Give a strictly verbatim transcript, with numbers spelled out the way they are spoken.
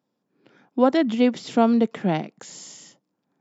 water drips from the cracks